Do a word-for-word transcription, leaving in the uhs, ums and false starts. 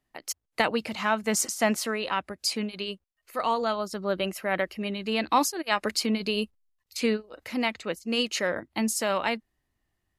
that we could have this sensory opportunity for all levels of living throughout our community, and also the opportunity to connect with nature. And so I